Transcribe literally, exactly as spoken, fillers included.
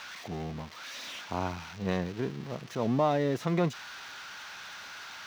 고 막 아 예. 그 뭐 저 엄마의 성경